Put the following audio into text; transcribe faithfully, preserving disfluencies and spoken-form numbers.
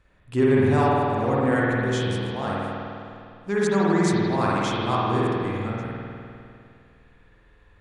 Given health and ordinary conditions of life, there is no reason why he should not live to be one hundred.